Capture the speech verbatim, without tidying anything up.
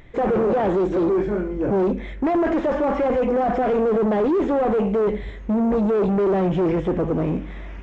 Ça veut me gazer, oui. Même que ça soit fait avec de la farine de maïs ou avec de millets mélangés, je ne sais pas comment.